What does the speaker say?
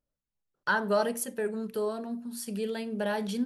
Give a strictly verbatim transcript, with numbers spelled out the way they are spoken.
Agora que você perguntou, eu não consegui lembrar de